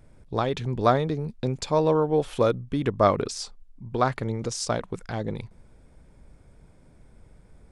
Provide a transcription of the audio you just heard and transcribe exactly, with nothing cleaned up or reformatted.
Light and blinding, intolerable flood beat about us, blackening the sight with agony.